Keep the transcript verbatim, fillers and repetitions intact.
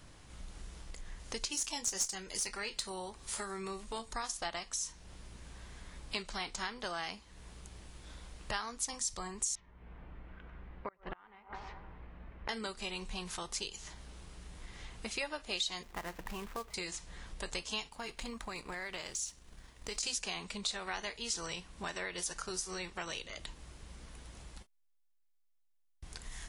The T-Scan system is a great tool for removable prosthetics, implant time delay, balancing splints, orthodontics, and locating painful teeth. If you have a patient that has a painful tooth but they can't quite pinpoint where it is, the T-Scan can show rather easily whether it is occlusally related.